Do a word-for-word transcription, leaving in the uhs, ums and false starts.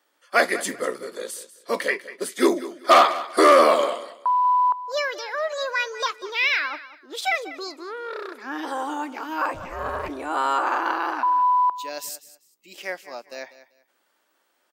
I can do better than this. Okay, let's do ha ha. You're the only one left now. You shouldn't be. Oh, no, no, no. Just be careful out there.